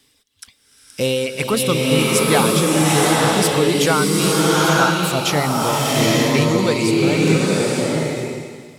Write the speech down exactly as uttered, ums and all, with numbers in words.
E, e questo mi dispiace perché capisco che Gianni sta facendo dei numeri sicuramente